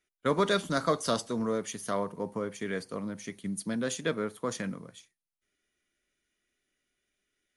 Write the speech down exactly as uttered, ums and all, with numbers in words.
რობოტებს ვნახავთ სასტუმროებში, საავადმყოფოებში, რესტორნებში, ქიმწმენდაში და ბევრ სხვა შენობაში.